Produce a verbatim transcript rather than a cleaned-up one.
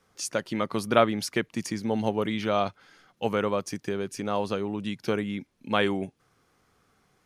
s takým ako zdravým skepticizmom hovoríš a overovať si tie veci naozaj u ľudí, ktorí majú